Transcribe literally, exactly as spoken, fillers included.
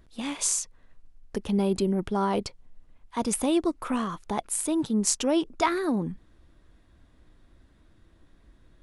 "Yes," the Canadian replied. "A disabled craft that's sinking straight down."